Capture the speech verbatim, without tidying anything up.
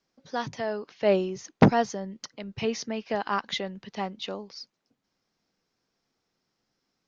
Plateau phase present in pacemaker action potentials.